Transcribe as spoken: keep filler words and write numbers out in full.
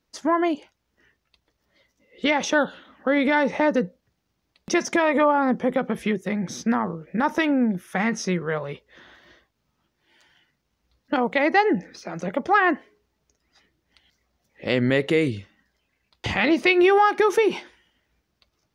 For me? Yeah, sure. Where you guys headed? Just gotta go out and pick up a few things. No, nothing fancy, really. Okay, then. Sounds like a plan. Hey, Mickey. Anything you want, Goofy?